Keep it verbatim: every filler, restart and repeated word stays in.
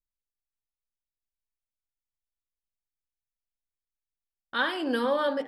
Ay, no, a mí,